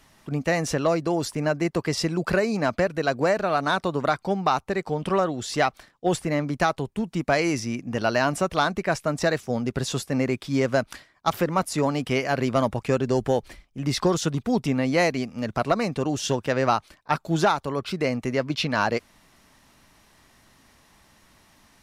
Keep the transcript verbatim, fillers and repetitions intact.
statunitense Lloyd Austin ha detto che se l'Ucraina perde la guerra la NATO dovrà combattere contro la Russia. Austin ha invitato tutti i paesi dell'Alleanza Atlantica a stanziare fondi per sostenere Kiev. Affermazioni che arrivano poche ore dopo il discorso di Putin ieri nel Parlamento russo, che aveva accusato l'Occidente di avvicinare